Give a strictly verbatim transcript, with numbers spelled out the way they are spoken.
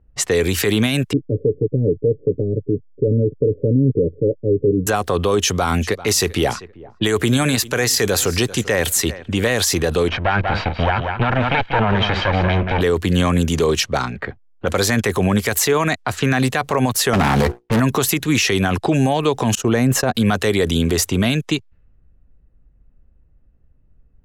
Questi riferimenti a società e terze parti che hanno espressamente a ciò autorizzato Deutsche Bank S P A. Le opinioni espresse da soggetti terzi, diversi da Deutsche Bank S P A, non riflettono necessariamente le opinioni di Deutsche Bank. La presente comunicazione ha finalità promozionale e non costituisce in alcun modo consulenza in materia di investimenti